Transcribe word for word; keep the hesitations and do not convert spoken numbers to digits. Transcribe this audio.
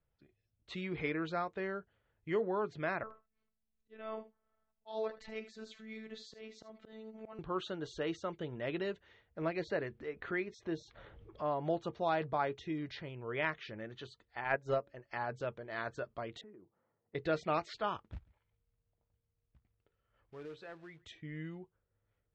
to you haters out there, your words matter. You know, all it takes is for you to say something, one person to say something negative, and like I said, it, it creates this uh, multiplied by two chain reaction, and it just adds up and adds up and adds up by two. It does not stop. Where there's every two